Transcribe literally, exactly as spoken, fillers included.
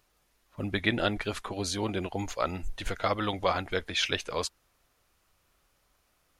Von Beginn an griff Korrosion den Rumpf an, die Verkabelung war handwerklich schlecht ausgeführt.